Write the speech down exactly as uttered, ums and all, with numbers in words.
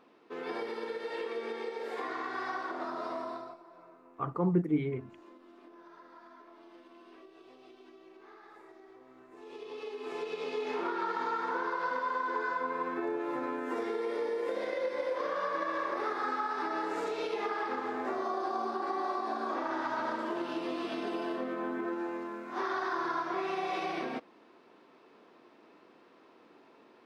ارقام بدريات.